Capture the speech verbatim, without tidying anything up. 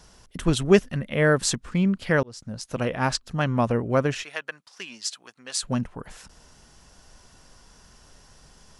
It was with an air of supreme carelessness that I asked my mother whether she had been pleased with Miss Wentworth.